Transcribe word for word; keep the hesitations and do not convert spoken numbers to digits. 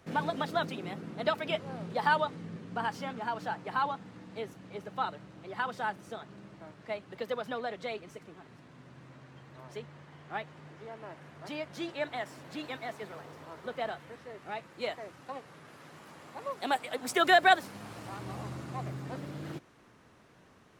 Much love to you, man. And don't forget, Yahweh, Bahashem, Yahweh Shai. Yahweh is, is the Father, and Yahweh Shai is the Son. Okay? Because there was no letter J in sixteen hundreds. Right. See? All right? G M S. Right? G GMS. G M S Israelites. Right. Look that up. Appreciate it. All right? Yeah. Okay. Come on. Come on. Am I, are we still good, brothers? Uh, okay.